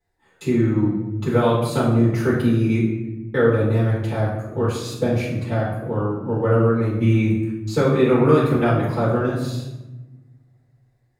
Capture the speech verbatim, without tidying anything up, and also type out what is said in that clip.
to develop some new tricky aerodynamic tech or suspension tech or or whatever it may be. So it'll really come down to cleverness